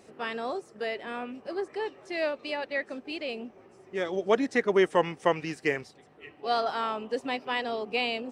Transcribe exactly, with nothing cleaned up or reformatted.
finals, but um, it was good to be out there competing. Yeah, what do you take away from from these games? Well, um, this is my final game,